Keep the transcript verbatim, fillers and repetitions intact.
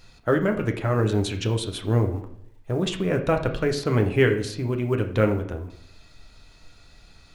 I remembered the counters in Sir Joseph's room, and wished we had thought to place them in here to see what he would have done with them.